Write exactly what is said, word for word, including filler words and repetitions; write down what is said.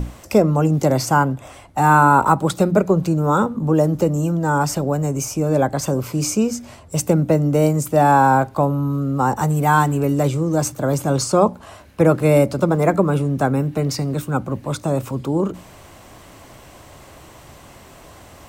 que molt interessant. Eh, apostem per continuar, volem tenir una següent edició de la Casa d'Oficis, estem pendents de com anirà a nivell d'ajudes a través del S O C, però que de tota manera com a Ajuntament pensem que és una proposta de futur.